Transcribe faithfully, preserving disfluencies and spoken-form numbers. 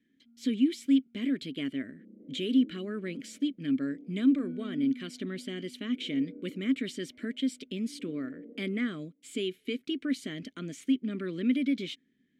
so you sleep better together. J D Power ranks Sleep Number number one in customer satisfaction with mattresses purchased in-store. And now, save fifty percent on the Sleep Number limited edition.